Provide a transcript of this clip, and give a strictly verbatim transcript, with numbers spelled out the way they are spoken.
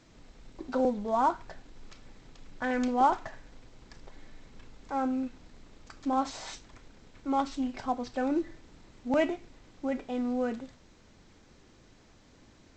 gold block, iron block, um, moss, mossy cobblestone, wood, wood, and wood.